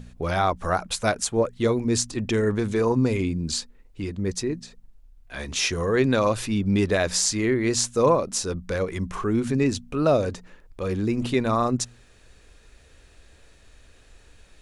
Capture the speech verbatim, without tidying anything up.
Well, perhaps that's what young Mister d'Urberville means, he admitted. And sure enough, he mid have serious thoughts about improving his blood by linking on to